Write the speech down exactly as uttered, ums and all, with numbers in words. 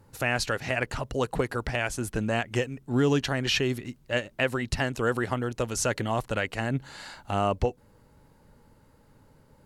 faster. I've had a couple of quicker passes than that, getting really trying to shave every tenth or every hundredth of a second off that I can. Uh, but